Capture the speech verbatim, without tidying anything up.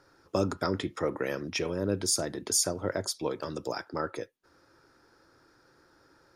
bug bounty program, Joanna decided to sell her exploit on the black market.